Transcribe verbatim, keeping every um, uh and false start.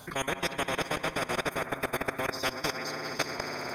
کامل